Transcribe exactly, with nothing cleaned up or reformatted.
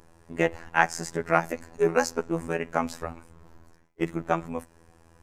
get access to traffic irrespective of where it comes from. It could come from a